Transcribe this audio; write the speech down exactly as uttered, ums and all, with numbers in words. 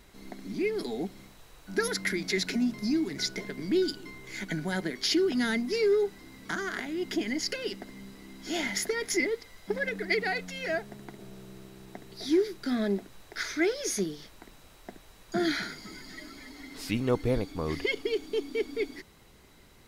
You? Those creatures can eat you instead of me. And while they're chewing on you, I can escape. Yes, that's it. What a great idea. You've gone crazy. See, no panic mode.